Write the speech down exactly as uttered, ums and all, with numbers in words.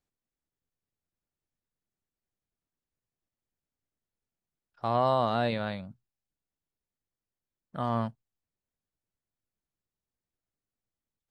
اه، ايوه ايوه. اه.